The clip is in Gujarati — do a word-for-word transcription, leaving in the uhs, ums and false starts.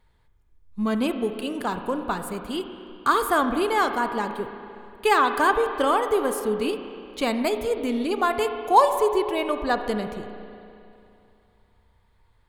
મને બુકિંગ કારકુન પાસેથી આ સાંભળીને આઘાત લાગ્યો કે આગામી ત્રણ દિવસ સુધી ચેન્નઈથી દિલ્હી માટે કોઈ સીધી ટ્રેન ઉપલબ્ધ નથી.